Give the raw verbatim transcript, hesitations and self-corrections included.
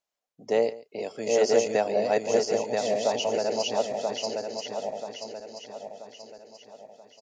Des et rue Joseph Bernet, réponse et